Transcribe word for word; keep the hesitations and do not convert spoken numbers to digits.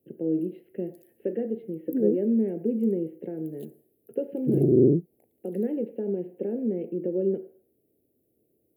антропологическое, загадочное и сокровенное, обыденное и странное. Кто со мной? Погнали в самое странное и довольно